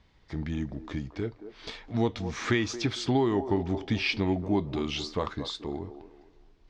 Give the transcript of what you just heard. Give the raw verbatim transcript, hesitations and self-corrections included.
к берегу Крита. Вот в Фесте, в слое около двухтысячного года до Рождества Христова,